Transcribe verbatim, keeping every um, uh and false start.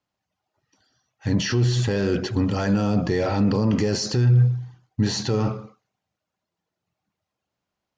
Ein Schuss fällt und einer der anderen Gäste, Mr.